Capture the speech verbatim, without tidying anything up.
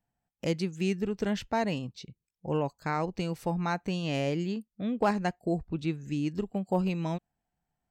é de vidro transparente. O local tem o formato em L, um guarda-corpo de vidro com corrimão